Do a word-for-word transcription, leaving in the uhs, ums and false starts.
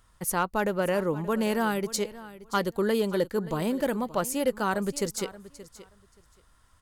சாப்பாடு வர ரொம்ப நேரம் ஆயிடுச்சு, அதுக்குள்ள எங்களுக்கு பயங்கரமா பசி எடுக்க ஆரம்பிச்சிருச்சு.